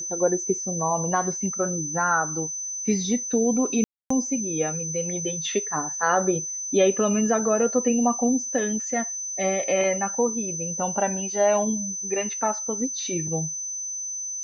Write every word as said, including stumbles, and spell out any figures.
que agora eu esqueci o nome, nado sincronizado, fiz de tudo e não conseguia me, me identificar, sabe? E aí, pelo menos agora, eu tô tendo uma constância é, é, na corrida. Então, para mim, já é um grande passo positivo.